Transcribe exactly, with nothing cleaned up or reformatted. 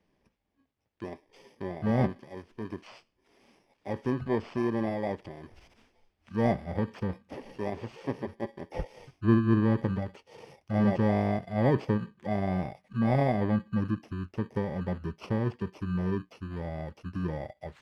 Yeah, yeah, yeah. I, I think it's, I think we'll see it in our lifetime. Yeah, I hope so. Yeah. You're, you're welcome back. And uh, I also, uh, now I want maybe to talk uh, about the choice that you made to, uh, to be a, a